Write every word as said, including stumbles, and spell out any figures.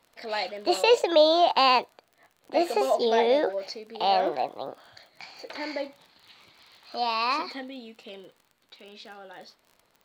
This is me and this is you and living. September. Yeah. September you came change our lives.